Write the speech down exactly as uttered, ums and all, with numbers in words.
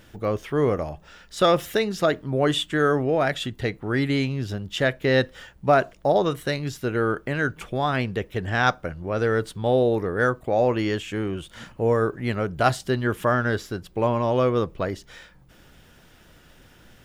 We'll go through it all. So if things like moisture, we'll actually take readings and check it, but all the things that are intertwined that can happen, whether it's mold or air quality issues or, you know, dust in your furnace that's blowing all over the place,